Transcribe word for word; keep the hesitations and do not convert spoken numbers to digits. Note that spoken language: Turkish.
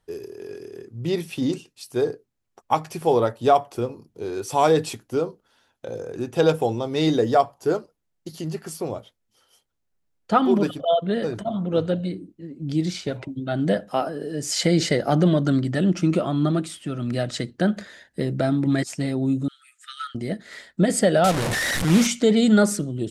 e, bir fiil işte aktif olarak yaptığım, e, sahaya çıktığım, e, telefonla, maille yaptığım ikinci kısmı var. Tam burada Buradaki abi, evet. tam Hı, burada bir e, giriş tamam. yapayım ben de. A- e, Şey şey adım adım gidelim çünkü anlamak istiyorum gerçekten. E, Ben bu mesleğe uygun muyum falan diye. Mesela abi, müşteriyi nasıl buluyorsun?